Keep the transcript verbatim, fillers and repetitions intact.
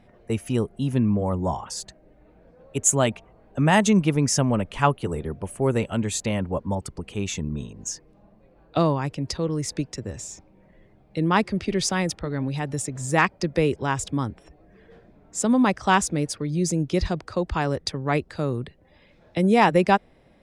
they feel even more lost. It's like, imagine giving someone a calculator before they understand what multiplication means. Oh, I can totally speak to this. In my computer science program, we had this exact debate last month. Some of my classmates were using GitHub Copilot to write code. And yeah, they got